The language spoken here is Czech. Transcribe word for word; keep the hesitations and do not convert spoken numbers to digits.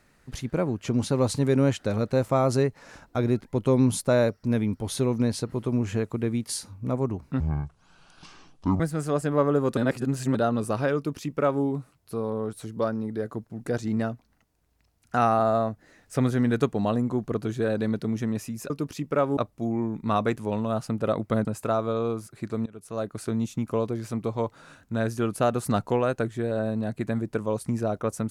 přípravu, čemu se vlastně věnuješ v téhleté fázi a kdy potom z té, nevím, posilovny se potom už jako jde víc na vodu. Mm-hmm. My jsme se vlastně bavili o tom, jinak ten jsme dávno zahájil tu přípravu, to, což byla někdy jako půlka října. A samozřejmě jde to pomalinku, protože dejme tomu, že měsíc tu přípravu a půl má být volno. Já jsem teda úplně nestrávil, chytlo mě docela jako silniční kolo, takže jsem toho najezdil docela dost na kole, takže nějaký ten vytrvalostní základ jsem